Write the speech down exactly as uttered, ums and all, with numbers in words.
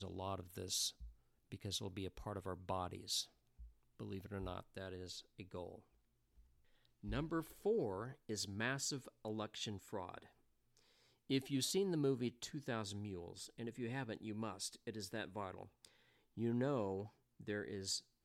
a lot of this because it'll be a part of our bodies. Believe it or not, that is a goal. Number four is massive election fraud. If you've seen the movie two thousand Mules, and if you haven't, you must, it is that vital, you know there is